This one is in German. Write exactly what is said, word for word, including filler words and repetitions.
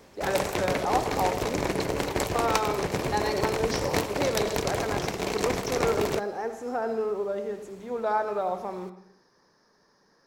die alle äh, aufkaufen. Ähm, dann denkt man sich schon, okay, wenn ich jetzt alternative Produkte im kleinen Einzelhandel oder hier jetzt im Bioladen oder auf einem